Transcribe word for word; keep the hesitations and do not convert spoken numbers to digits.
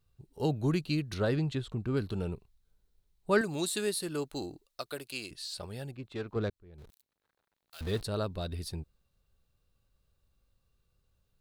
ఓ గుడికి డ్రైవింగ్ చేసుకుంటూ వెళ్తున్నాను, వాళ్ళు మూసివేసే లోపు అక్కడికి సమయానికి చేరుకోలేకపోయాను, అదే చాలా బాధేసింది.